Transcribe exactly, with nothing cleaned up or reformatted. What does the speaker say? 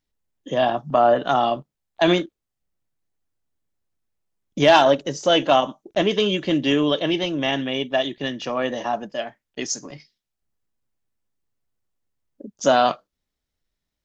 Yeah, but um, I mean, yeah, like it's like um anything you can do, like anything man-made that you can enjoy, they have it there, basically. It's uh